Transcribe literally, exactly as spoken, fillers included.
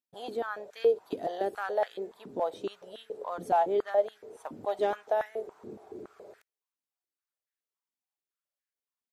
ये जानते कि अल्लाह ताला इनकी पोशीदगी और ज़ाहिरदारी सबको जानता है।